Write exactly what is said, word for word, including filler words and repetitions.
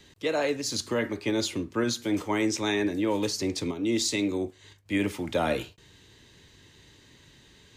G'day, this is Greg McInnes from Brisbane, Queensland, and you're listening to my new single, Beautiful Day.